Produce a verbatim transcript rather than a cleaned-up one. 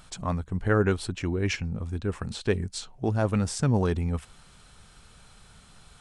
on the comparative situation of the different states will have an assimilating effect